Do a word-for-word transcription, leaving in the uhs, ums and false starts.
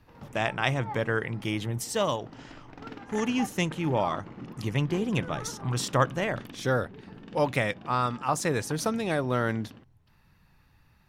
that, and I have better engagement. So, who do you think you are giving dating advice? I'm going to start there. Sure. Okay, um, I'll say this. There's something I learned